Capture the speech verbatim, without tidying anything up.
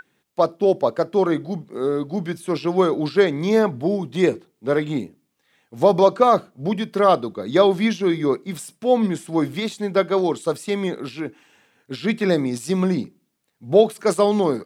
потопа, который губит все живое, уже не будет, дорогие. В облаках будет радуга. Я увижу ее и вспомню свой вечный договор со всеми жителями земли. Бог сказал мною: